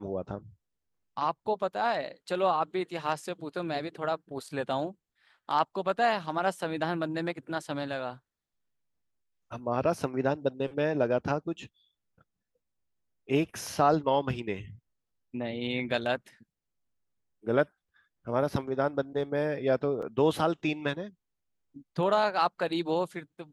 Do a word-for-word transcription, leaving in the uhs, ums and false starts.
हुआ था। आपको पता है, चलो आप भी इतिहास से पूछो, मैं भी थोड़ा पूछ लेता हूँ। आपको पता है हमारा संविधान बनने में कितना समय लगा? हमारा संविधान बनने में लगा था कुछ एक साल नौ महीने। नहीं, गलत। गलत? हमारा संविधान बनने में या तो दो साल तीन महीने। थोड़ा आप करीब हो, फिर तो